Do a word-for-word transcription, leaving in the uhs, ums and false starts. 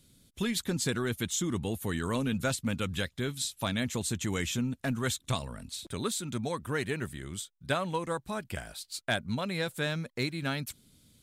Please consider if it's suitable for your own investment objectives, financial situation, and risk tolerance. To listen to more great interviews, download our podcasts at Money F M eighty-nine.